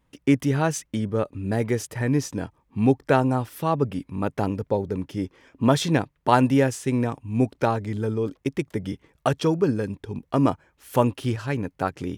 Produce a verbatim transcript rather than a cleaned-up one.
ꯏꯇꯤꯍꯥꯁ ꯏꯕ ꯃꯦꯒꯥꯁꯊꯦꯅꯤꯁꯅ ꯃꯨꯛꯇꯥ ꯉꯥ ꯐꯥꯕꯒꯤ ꯃꯇꯥꯡꯗ ꯄꯥꯎꯗꯝꯈꯤ꯫ ꯃꯁꯤꯅ ꯄꯥꯟꯗ꯭ꯌꯁꯤꯡꯅ ꯃꯨꯛꯇꯥꯒꯤ ꯂꯂꯣꯜ ꯏꯇꯤꯛꯇꯒꯤ ꯑꯆꯧꯕ ꯂꯟ ꯊꯨꯝ ꯑꯃ ꯐꯪꯈꯤ ꯍꯥꯏꯅ ꯇꯥꯛꯂꯤ꯫